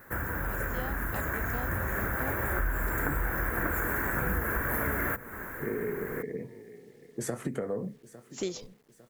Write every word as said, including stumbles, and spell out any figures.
Eh, es África, ¿no? Sí.